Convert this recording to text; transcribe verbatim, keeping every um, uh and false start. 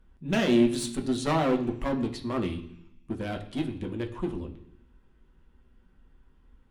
Knaves for desiring the public's money without giving them an equivalent.